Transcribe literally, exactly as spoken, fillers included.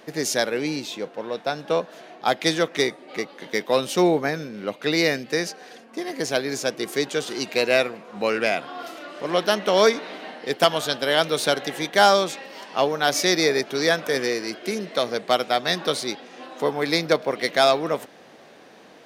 este servicio. Por lo tanto, aquellos que, que, que consumen, los clientes, tienen que salir satisfechos y querer volver. Por lo tanto, hoy estamos entregando certificados a una serie de estudiantes de distintos departamentos y fue muy lindo porque cada uno